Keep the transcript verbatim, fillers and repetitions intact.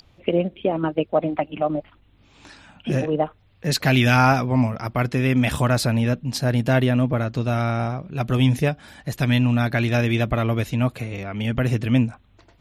diferencia más de cuarenta kilómetros. Sin eh, cuidado. Es calidad, vamos, aparte de mejora sanidad, sanitaria, ¿no?, para toda la provincia, es también una calidad de vida para los vecinos que a mí me parece tremenda.